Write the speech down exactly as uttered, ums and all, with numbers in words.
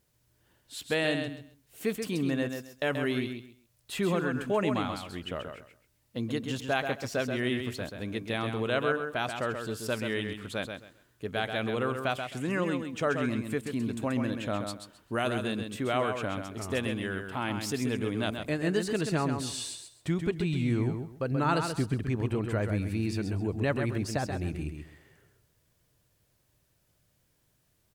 Spend fifteen minutes every two hundred twenty miles to recharge, and get just back up to seventy or eighty percent. Then get down to whatever, fast charge to seventy or eighty percent. Get back down to whatever fast, because then you're only charging in fifteen to twenty minute chunks rather than two hour chunks, extending your time sitting there doing nothing. And, and this is going to sound stupid to you, but not as stupid to people who don't drive E Vs and who have never even sat in an E V.